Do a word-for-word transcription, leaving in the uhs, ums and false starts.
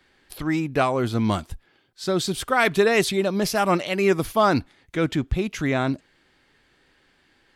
three dollars a month. So subscribe today so you don't miss out on any of the fun. Go to Patreon.